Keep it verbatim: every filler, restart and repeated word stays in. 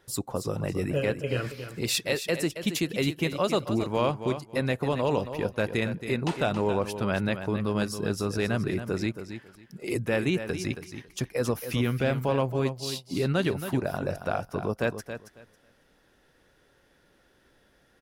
hozzuk haza a negyediket. Igen, igen. És ez, ez egy kicsit, egyébként az a durva, hogy ennek van alapja, tehát én, én utána olvastam ennek, mondom, ez, ez azért nem létezik, de létezik, csak ez a filmben valahogy ilyen nagyon furán lett átadva, tehát